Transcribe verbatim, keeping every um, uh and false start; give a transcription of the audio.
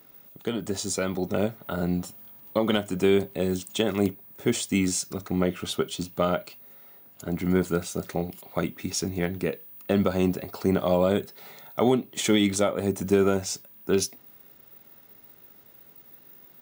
I've got it disassembled now, and what I'm going to have to do is gently push these little micro switches back and remove this little white piece in here and get in behind it and clean it all out. I won't show you exactly how to do this. There's